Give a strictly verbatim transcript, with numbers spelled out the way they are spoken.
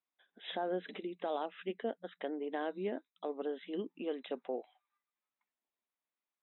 S'ha descrit a l'Àfrica, Escandinàvia, el Brasil i el Japó.